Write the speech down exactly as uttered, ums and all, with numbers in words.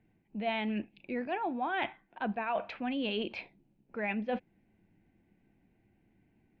then you're going to want about twenty-eight grams of